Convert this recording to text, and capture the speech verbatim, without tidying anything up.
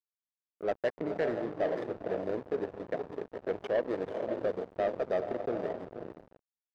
La tecnica risultava sorprendente ed efficace e perciò viene subito adottata da altri colleghi.